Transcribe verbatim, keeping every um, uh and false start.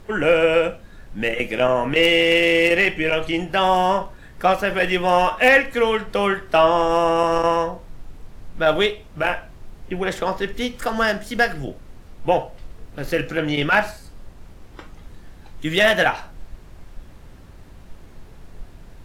Mes grands-mères et puis en dedans, quand ça fait du vent, elle croule tout le temps. Ben oui, ben, il voulait chanter petit comme un petit bagveau. Bon, ben c'est le premier mars. Tu viendras.